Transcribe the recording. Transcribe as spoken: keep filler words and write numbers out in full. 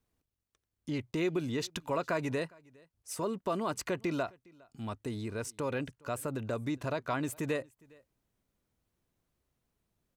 ಈ ಟೇಬಲ್ ಎಷ್ಟ್ ಕೊಳಕಾಗಿದೆ, ಸ್ವಲ್ಪನೂ ಅಚ್ಕಟ್ಟಿಲ್ಲ ಮತ್ತೆ ಈ ರೆಸ್ಟೋರೆಂಟ್ ಕಸದ್ ಡಬ್ಬಿ ಥರ ಕಾಣಿಸ್ತಿದೆ.